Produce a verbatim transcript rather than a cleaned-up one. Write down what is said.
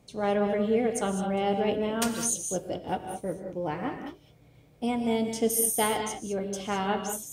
It's right over here. It's on red right now. Just flip it up for black. And then to set your tabs